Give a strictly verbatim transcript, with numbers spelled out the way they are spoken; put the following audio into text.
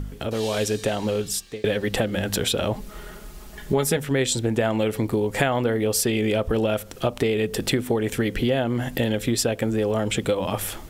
Otherwise, it downloads data every ten minutes or so. Once the information has been downloaded from Google Calendar, you'll see the upper left updated to two forty-three p m In a few seconds, the alarm should go off.